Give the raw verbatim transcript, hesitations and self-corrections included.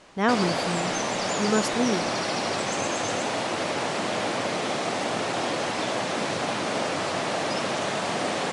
Now, my friend, you must leave.